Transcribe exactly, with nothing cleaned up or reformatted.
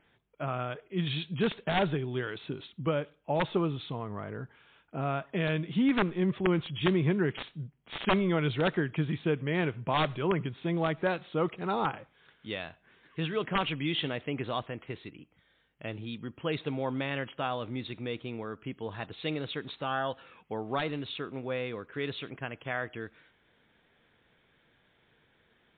uh, is just as a lyricist, but also as a songwriter. Uh, and he even influenced Jimi Hendrix singing on his record because he said, man, if Bob Dylan could sing like that, so can I. Yeah. His real contribution, I think, is authenticity. And he replaced a more mannered style of music making where people had to sing in a certain style or write in a certain way or create a certain kind of character.